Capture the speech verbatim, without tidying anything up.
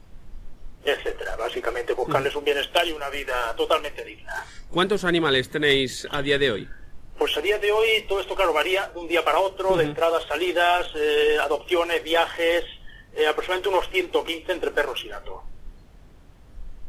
etcétera. Básicamente buscarles un bienestar y una vida totalmente digna. ¿Cuántos animales tenéis a día de hoy? Pues a día de hoy todo esto, claro, varía de un día para otro, uh-huh. de entradas, salidas, eh, adopciones, viajes, eh, aproximadamente unos ciento quince entre perros y gatos.